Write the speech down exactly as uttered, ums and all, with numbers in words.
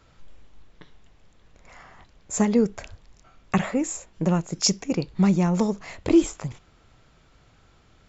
салют архыз двадцать четыре моя лол пристань